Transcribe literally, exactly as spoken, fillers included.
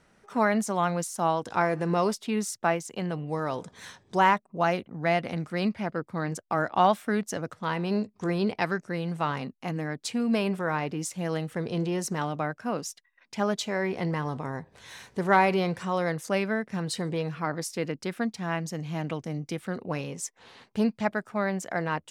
Peppercorns, along with salt, are the most used spice in the world. Black, white, red, and green peppercorns are all fruits of a climbing green evergreen vine, and there are two main varieties hailing from India's Malabar coast, Tellicherry and Malabar. The variety in color and flavor comes from being harvested at different times and handled in different ways. Pink peppercorns are not